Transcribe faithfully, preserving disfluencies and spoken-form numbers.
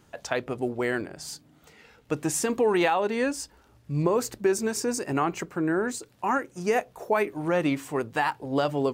that type of awareness. But the simple reality is, most businesses and entrepreneurs aren't yet quite ready for that level of